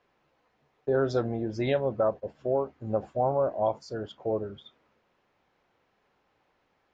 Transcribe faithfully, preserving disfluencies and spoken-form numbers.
There is a museum about the fort and the former officers' quarters.